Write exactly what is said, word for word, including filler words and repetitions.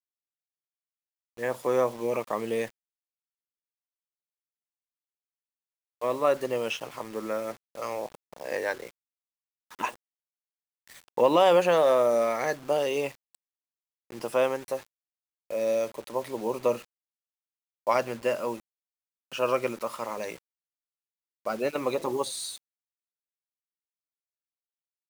يا اخويا، اخبارك عامل ايه؟ والله الدنيا ماشيه الحمد لله اهو. يعني والله يا باشا، قاعد بقى ايه، انت فاهم انت. آه كنت بطلب اوردر وقاعد متضايق قوي عشان الراجل اتاخر عليا. بعدين لما جيت ابص،